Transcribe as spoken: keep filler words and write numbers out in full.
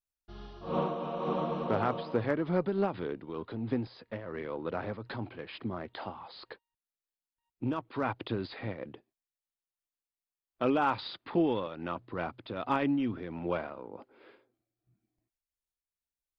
Perhaps the head of her beloved will convince Ariel that I have accomplished my task. Nupraptor's head. Alas, poor Nupraptor, I knew him well.